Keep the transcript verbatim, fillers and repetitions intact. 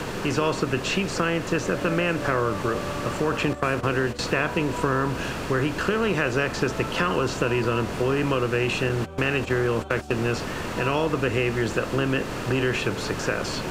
He's also the chief scientist at the Manpower Group, a Fortune five hundred staffing firm where he clearly has access to countless studies on employee motivation, managerial effectiveness, and all the behaviors that limit leadership success.